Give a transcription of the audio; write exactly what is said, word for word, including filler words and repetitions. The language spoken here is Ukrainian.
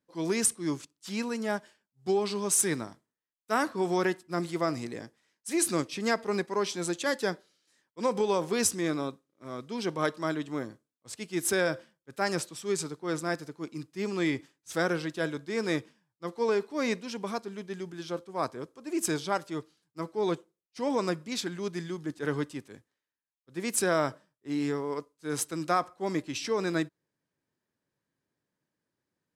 колискою втілення Божого Сина. Так говорить нам Євангелія. Звісно, вчення про непорочне зачаття, воно було висміяно дуже багатьма людьми, оскільки це питання стосується такої, знаєте, такої інтимної сфери життя людини, навколо якої дуже багато людей люблять жартувати. От подивіться з жартів, навколо чого найбільше люди люблять реготіти. Подивіться, і от стендап-коміки, що вони найбільше